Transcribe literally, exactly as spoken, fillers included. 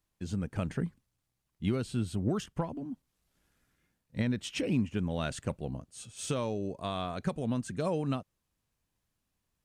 is in the country, U.S.'s worst problem, and it's changed in the last couple of months. So uh, a couple of months ago, not